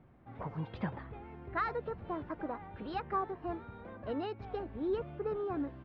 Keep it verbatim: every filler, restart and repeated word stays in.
ここに来たんだ。カードキャプターさくらクリアカード編 エヌエイチケービーエス プレミアム